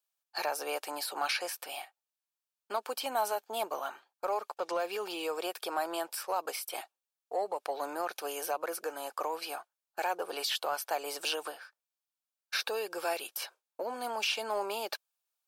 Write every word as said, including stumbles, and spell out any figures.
Разве это не сумасшествие? Но пути назад не было. Рорк подловил ее в редкий момент слабости. Оба, полумертвые и забрызганные кровью, радовались, что остались в живых. Что и говорить, умный мужчина умеет